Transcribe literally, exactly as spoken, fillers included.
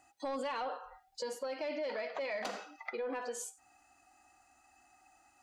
pulls out, just like I did right there. You don't have to